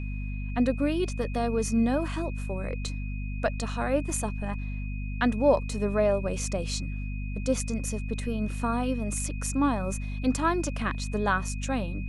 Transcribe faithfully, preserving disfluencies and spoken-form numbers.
and agreed that there was no help for it but to hurry the supper and walk to the railway station, a distance of between five and six miles, in time to catch the last train.